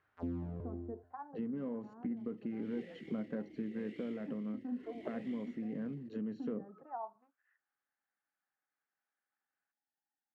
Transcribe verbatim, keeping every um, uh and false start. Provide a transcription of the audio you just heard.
Jimmy Offbeat Bucky, Rich McCaffrey, Greta Latona, Pat Murphy, and Jimmy Sturr.